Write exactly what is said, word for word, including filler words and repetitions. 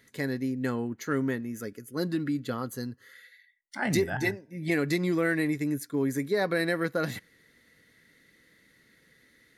Kennedy, no. Truman, he's like, it's Lyndon B. Johnson. I knew Did, that. Didn't, you know, didn't you learn anything in school? He's like, yeah, but I never thought I'd...